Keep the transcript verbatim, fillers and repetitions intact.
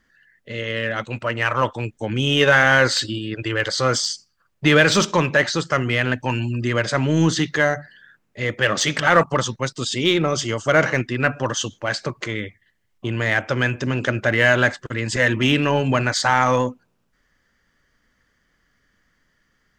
eh, acompañarlo con comidas y en diversos, diversos contextos también, con diversa música. Eh, pero sí, claro, por supuesto, sí, ¿no? Si yo fuera a Argentina, por supuesto que inmediatamente me encantaría la experiencia del vino, un buen asado.